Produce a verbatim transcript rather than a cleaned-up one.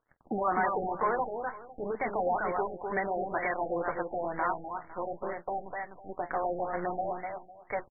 mulla on aikuinen koira, niin miten kauan niin menee, kun mä kerran viikossa tehdään aamuassa, suurin piirtein, mitä kauan menee,